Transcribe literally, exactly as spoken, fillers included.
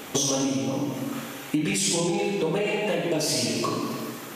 Osmanino, il Bispo Mirto Metta il Basilico,